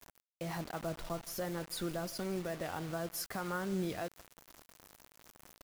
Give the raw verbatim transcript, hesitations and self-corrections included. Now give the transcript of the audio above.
Er hat aber trotz seiner Zulassung bei der Anwaltskammer nie als